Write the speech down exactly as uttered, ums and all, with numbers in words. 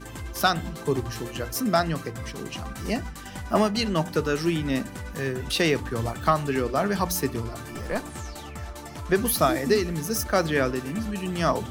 sen korumuş olacaksın, ben yok etmiş olacağım diye. Ama bir noktada Ruin'i e, şey yapıyorlar, kandırıyorlar ve hapsediyorlar bir yere. Ve bu sayede elimizde Scadrial dediğimiz bir dünya oldu.